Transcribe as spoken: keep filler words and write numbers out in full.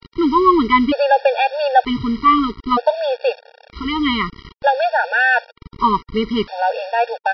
หนูก็งงเหมือนกันจริงๆเราเป็นแอดมินเราเป็นคนสร้างเราเราต้องมีสิทธิ์เขาเรียกไงอ่ะเราไม่สามารถออกเว็บเพจของเราเองได้ถูกปะ